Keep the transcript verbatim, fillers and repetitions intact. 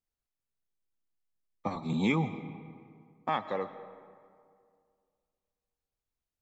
Rock in Rio? Ah, cara,